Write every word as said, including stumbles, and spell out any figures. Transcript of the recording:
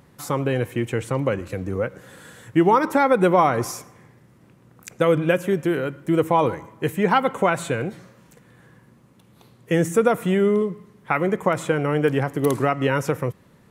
Someday in the future, somebody can do it. We wanted to have a device that would let you do, uh, do the following. If you have a question, instead of you having the question, knowing that you have to go grab the answer from